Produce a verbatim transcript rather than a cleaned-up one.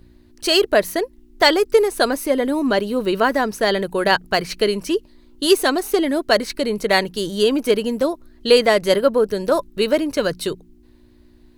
Chairperson తలెత్తిన సమస్యలను మరియు వివాదాంశాలను కూడా పరిష్కరించి, ఈ సమస్యలను పరిష్కరించడానికి ఏమి జరిగిందో లేదా జరగబోతుందో వివరించవచ్చు.